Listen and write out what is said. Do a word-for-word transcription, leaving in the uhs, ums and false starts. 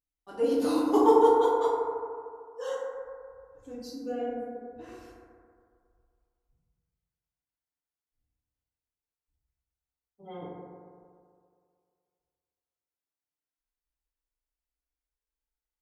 Ho detto se ci pensi. Mm.